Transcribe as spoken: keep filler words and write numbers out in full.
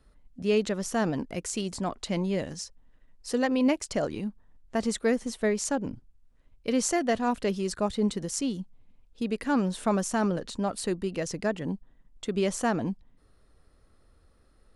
The age of a salmon exceeds not ten years. So let me next tell you that his growth is very sudden. It is said that after he is got into the sea, he becomes from a salmonlet not so big as a gudgeon to be a salmon,